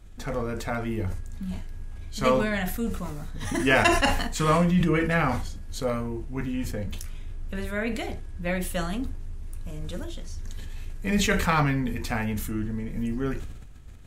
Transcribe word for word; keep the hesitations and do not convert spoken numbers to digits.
Ta-da, Talia. Yeah. So, I think we're in a food corner. Yeah. So how do you do it now? So what do you think? It was very good. Very filling and delicious. And it's your common Italian food. I mean, and you really